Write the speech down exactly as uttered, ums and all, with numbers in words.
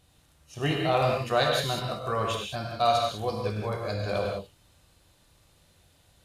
Three armed tribesmen approached and asked what the boy had dealt.